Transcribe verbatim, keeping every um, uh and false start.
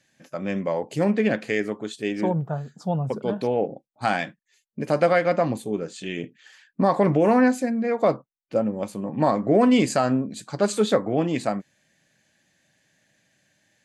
たメンバーを基本的には継続しているそうみたい。そうなんでこすよとね。と、はい。で、戦い方もそうだし、まあ、このボローニャ戦で良かったのは、その、まあ、ごーにーさん、形としてはごーにーさん